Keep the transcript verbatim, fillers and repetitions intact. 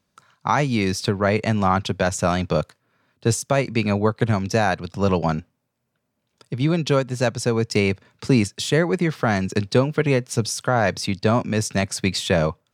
I used to write and launch a best-selling book, despite being a work-at-home dad with a little one. If you enjoyed this episode with Dave, please share it with your friends and don't forget to subscribe so you don't miss next week's show.